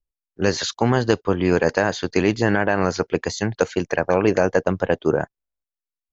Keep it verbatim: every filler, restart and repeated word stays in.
Les escumes de poliuretà s'utilitzen ara en les aplicacions de filtre d'oli d'alta temperatura.